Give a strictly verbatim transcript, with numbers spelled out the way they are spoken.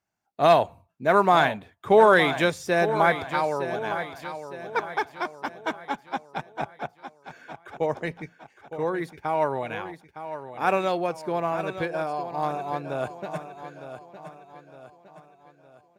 Oh, never mind. Oh, Corey never mind. just said Corey my power went out. Corey, Corey's power went out. I don't know what's going on in the uh, on on the on the.